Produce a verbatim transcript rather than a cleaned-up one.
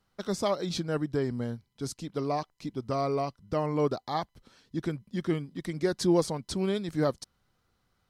Check us out each and every day, man. Just keep the lock, keep the dial lock. Download the app. You can you can you can get to us on TuneIn if you have.